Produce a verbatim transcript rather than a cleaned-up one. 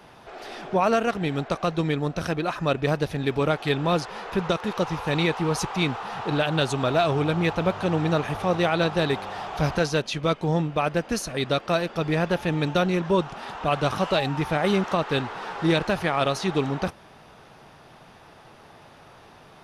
وعلى الرغم من تقدم المنتخب الأحمر بهدف لبوراك يلماز في الدقيقة الثانية وستين، إلا أن زملائه لم يتمكنوا من الحفاظ على ذلك، فاهتزت شباكهم بعد تسع دقائق بهدف من دانيال بود بعد خطأ دفاعي قاتل، ليرتفع رصيد المنتخب